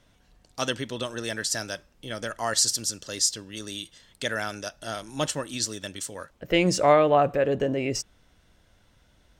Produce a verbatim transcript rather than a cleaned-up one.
other people don't really understand that, you know, there are systems in place to really get around that uh, much more easily than before. Things are a lot better than they used to.